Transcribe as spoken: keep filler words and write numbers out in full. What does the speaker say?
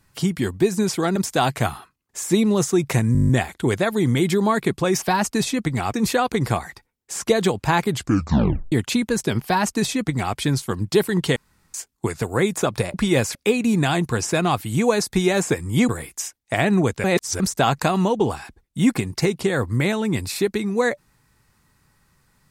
keep your business running dot com. Seamlessly connect with every major marketplace fastest shipping option shopping cart. Schedule package your cheapest and fastest shipping options from different carriers with rates up to U P S eighty-nine percent off U S P S and U rates. And with the Sims dot com mobile app, you can take care of mailing and shipping where